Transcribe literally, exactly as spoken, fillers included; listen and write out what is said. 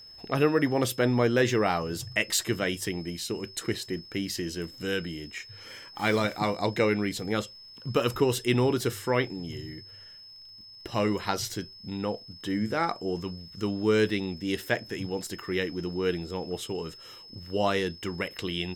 I don't really want to spend my leisure hours excavating these sort of twisted pieces of verbiage. I like, I'll, I'll go and read something else. But of course, in order to frighten you, Poe has to not do that, or the the wording, the effect that he wants to create with the wording is not more sort of wired directly in